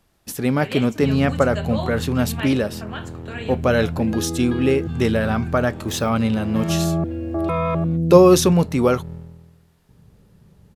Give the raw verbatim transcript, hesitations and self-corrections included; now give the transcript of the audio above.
extrema que no tenía para comprarse unas pilas o para el combustible de la lámpara que usaban en las noches. Todo eso motivó al